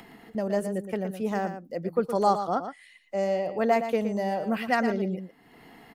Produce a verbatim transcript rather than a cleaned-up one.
ولازم نتكلم فيها بكل طلاقة، ولكن راح نعمل